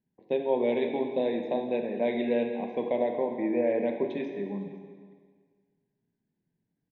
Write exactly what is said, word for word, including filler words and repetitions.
Aurtengo berrikuntza izan den eragileen azokarako bidea erakutsi zigun.